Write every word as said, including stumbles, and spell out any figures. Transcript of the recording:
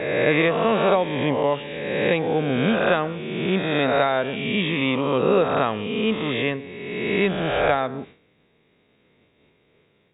tem como missão implementar e gerir uma relação inteligente entre o Estado